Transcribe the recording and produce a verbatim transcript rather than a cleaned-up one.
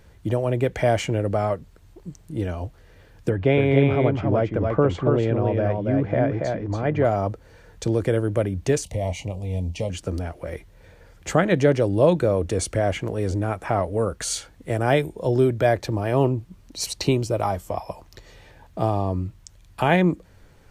You don't want to get passionate about, you know, their game, their game how much you how like much them like personally, personally and all that. And all that. You have, it's, it's my job to look at everybody dispassionately and judge them that way. Trying to judge a logo dispassionately is not how it works. And I allude back to my own teams that I follow. Um, I'm